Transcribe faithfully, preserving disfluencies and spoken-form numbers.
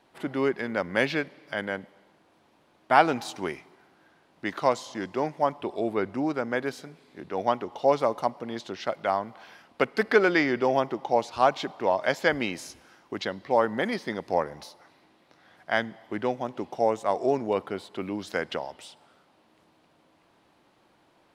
to do it in a measured and a balanced way, because you don't want to overdo the medicine, you don't want to cause our companies to shut down, particularly you don't want to cause hardship to our S M Es, which employ many Singaporeans, and we don't want to cause our own workers to lose their jobs.